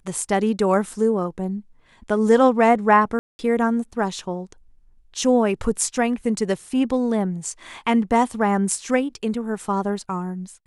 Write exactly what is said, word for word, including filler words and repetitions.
The study door flew open. The little red wrapper appeared on the threshold. Joy put strength into the feeble limbs, and Beth ran straight into her father's arms.